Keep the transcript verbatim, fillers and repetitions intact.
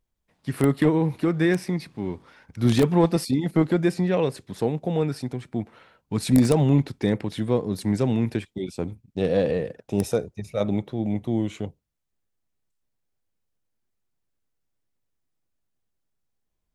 Que foi o que eu, que eu dei, assim, tipo, do dia pro outro, assim, foi o que eu dei, assim, de aula, tipo, só um comando, assim, então, tipo, otimiza muito tempo, otimiza, otimiza muitas coisas, sabe? É, é- é- tem essa, tem esse lado muito, muito útil.